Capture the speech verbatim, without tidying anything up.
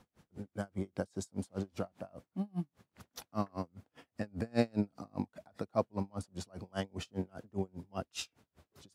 navigate that system, so I just dropped out. Mm-hmm. Um, and then um, after a couple of months of just like languishing, not doing much, just